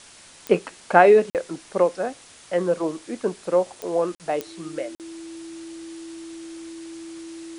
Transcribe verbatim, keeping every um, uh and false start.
Ik kuierje in protte en rûn út en troch oan by syn mem.